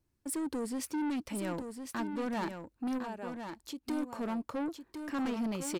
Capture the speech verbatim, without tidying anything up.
जिगुजौ द'जिस्नि मायथाइयाव आकबरा मेवाड़आव चित्तौड़ खरंखौ खामायहोनायसै।